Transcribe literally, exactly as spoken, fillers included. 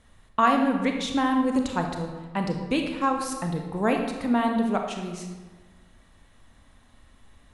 I am a rich man with a title, and a big house, and a great command of luxuries.